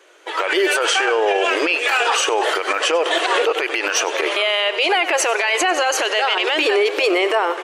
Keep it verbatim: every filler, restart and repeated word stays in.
Calița și eu mic și o cârnăcior, totul e bine și ok. E bine că se organizează astfel de evenimente? Bine, e bine, da.